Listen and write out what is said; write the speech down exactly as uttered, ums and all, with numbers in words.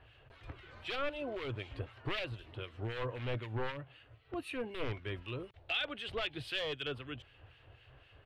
Johnny Worthington, president of Roar Omega Roar. What's your name, Big Blue? I would just like to say that as a...